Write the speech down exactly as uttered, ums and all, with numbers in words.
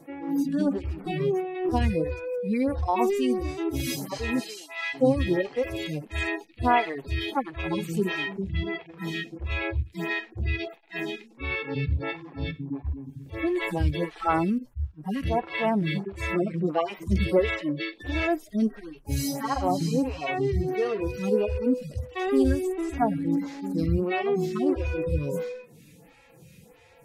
Student tired, year all season. Four year fifteen. Tired, summer all season. Inside your fund, backup family, smart device integration, keyless entry, satellite radio, auxiliary audio input, keyless start, steering wheel, pilot control.